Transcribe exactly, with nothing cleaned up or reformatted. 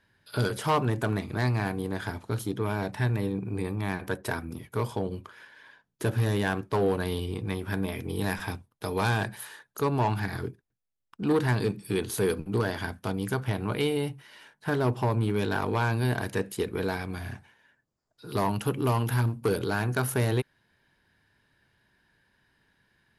เออชอบในตำแหน่งหน้างานนี้นะครับก็คิดว่าถ้าในเนื้องานประจำเนี่ยก็คงจะพยายามโตในในแผนกนี้แหละครับแต่ว่าก็มองหาลู่ทางอื่นๆเสริมด้วยครับตอนนี้ก็แผนว่าเอ๊ะถ้าเราพอมีเวลาว่างก็อาจจะเจียดเวลามาลองทดลองทำเปิดร้านกาแฟเล็ก